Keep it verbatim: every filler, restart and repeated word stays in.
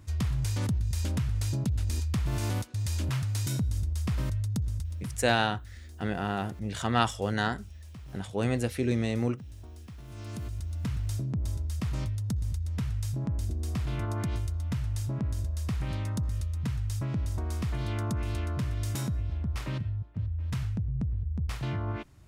מבצע המלחמה האחרונה, אנחנו רואים את זה אפילו עם מול...